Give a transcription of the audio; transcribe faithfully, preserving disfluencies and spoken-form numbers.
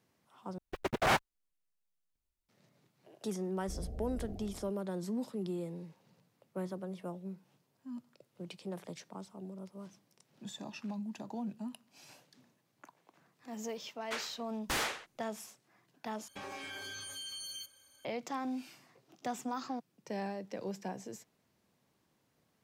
Die sind meistens bunt und die soll man dann suchen gehen. Ich weiß aber nicht warum. Ja. Damit die Kinder vielleicht Spaß haben oder sowas. Das ist ja auch schon mal ein guter Grund, ne? Also ich weiß schon, dass, dass Eltern das machen. Der, der Osterhase ist